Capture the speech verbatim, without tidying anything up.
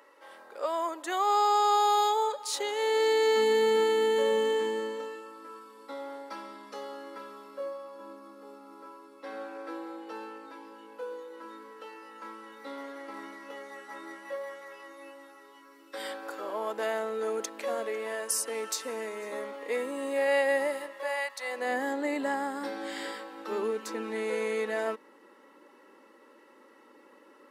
共动情。Cold and loot cardi and say chim in ye bedin and lila good to need